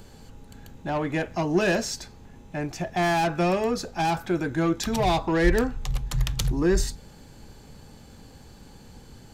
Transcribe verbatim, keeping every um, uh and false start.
Now we get a list, and to add those after the goTo operator, list